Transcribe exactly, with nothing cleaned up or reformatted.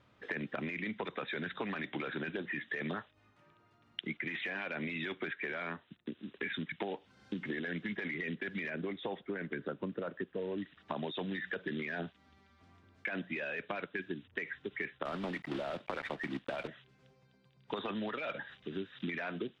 setenta mil importaciones con manipulaciones del sistema, y Cristian Jaramillo, pues que era es un tipo increíblemente inteligente, mirando el software empezó a encontrar que todo el famoso Muisca tenía cantidad de partes del texto que estaban manipuladas para facilitar cosas muy raras. Entonces, mirando,